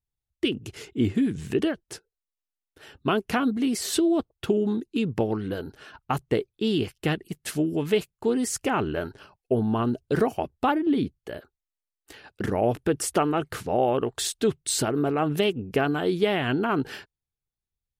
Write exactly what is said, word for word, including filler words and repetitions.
fattig i huvudet. Man kan bli så tom i bollen att det ekar i två veckor i skallen om man rapar lite. Rapet stannar kvar och studsar mellan väggarna i hjärnan